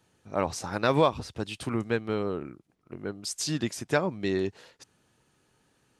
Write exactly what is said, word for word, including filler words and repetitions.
Alors, ça n'a rien à voir, c'est pas du tout le même, euh, le même style, et cetera. Mais